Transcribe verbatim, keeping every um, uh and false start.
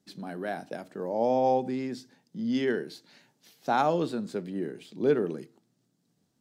my wrath after all these years, thousands of years, literally.